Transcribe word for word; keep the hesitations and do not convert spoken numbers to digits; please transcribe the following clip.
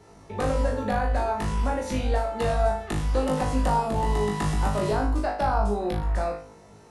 Belum tentu datang, mana silapnya? Tolong kasih tahu apa yang ku tak tahu. Kau